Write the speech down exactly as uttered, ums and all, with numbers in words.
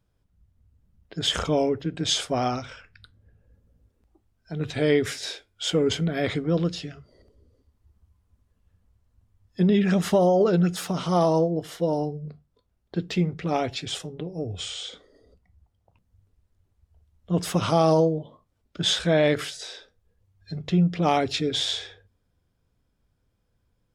Het is groot, het is zwaar. En het heeft zo zijn eigen willetje. In ieder geval in het verhaal van de tien plaatjes van de os. Dat verhaal beschrijft in tien plaatjes